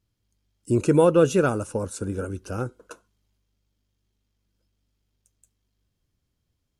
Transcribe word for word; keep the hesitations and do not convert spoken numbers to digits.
In che modo agirà la forza di gravità?